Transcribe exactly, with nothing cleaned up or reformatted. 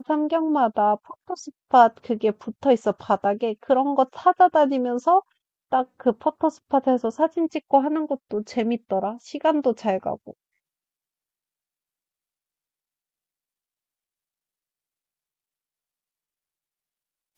풍경마다 포토스팟 그게 붙어 있어, 바닥에. 그런 거 찾아다니면서 딱 그 포토스팟에서 사진 찍고 하는 것도 재밌더라. 시간도 잘 가고.